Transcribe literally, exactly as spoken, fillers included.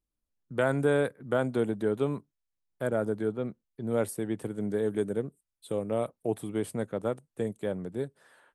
Ben de ben de öyle diyordum. Herhalde diyordum üniversiteyi bitirdim de evlenirim. Sonra otuz beşine kadar denk gelmedi.